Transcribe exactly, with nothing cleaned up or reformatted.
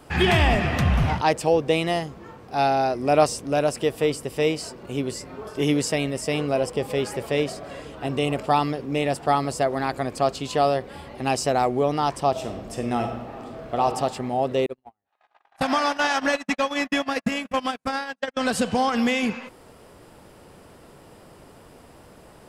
Yeah. I told Dana, uh, let us let us get face to face. He was he was saying the same. Let us get face to face. And Dana prom made us promise that we're not going to touch each other. And I said I will not touch him tonight, but I'll touch him all day tomorrow. Tomorrow night I'm ready to go in, do my thing for my fans, everyone that's supporting me.